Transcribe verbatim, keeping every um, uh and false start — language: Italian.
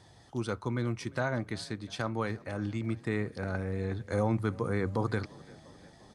Scusa, come non citare, anche se diciamo è, è al limite, eh, è on the bo- è border